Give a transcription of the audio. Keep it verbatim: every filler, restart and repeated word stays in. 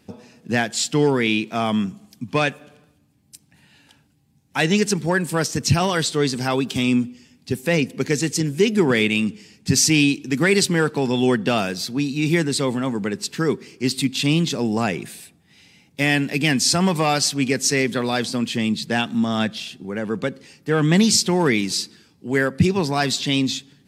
that story. Um, but I think it's important for us to tell our stories of how we came to faith, because it's invigorating to see the greatest miracle the Lord does. We, you hear this over and over, but it's true, is to change a life. And again, some of us, we get saved, our lives don't change that much, whatever. But there are many stories where people's lives change